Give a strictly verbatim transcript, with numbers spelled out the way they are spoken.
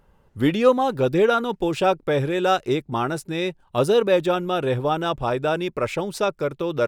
વીડિયોમાં ગધેડાનો પોશાક પહેરેલા એક માણસને અઝરબૈજાનમાં રહેવાના ફાયદાની પ્રશંસા કરતો